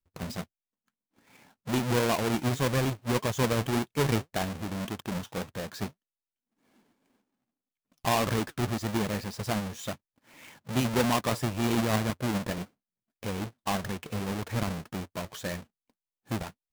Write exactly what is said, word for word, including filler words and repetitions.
kanssa jolla oli isoveli, joka soveltui erittäin hyvin tutkimuskohteeksi. Alrik tuhisi viereisessä sängyssä. Viggo makasi hiljaa ja kuunteli. Ei, Alrik ei ollut herännyt piippaukseen. Hyvä,